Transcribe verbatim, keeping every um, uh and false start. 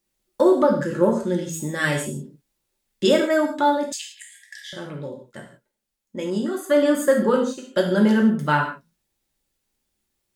Оба грохнулись на землю. Первая упала чистая Шарлотта. На нее свалился гонщик под номером два.